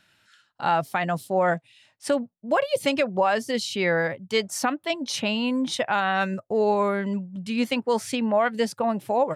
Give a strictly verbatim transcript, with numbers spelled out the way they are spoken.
uh, Final Four. So what do you think it was this year? Did something change, um, or do you think we'll see more of this going forward?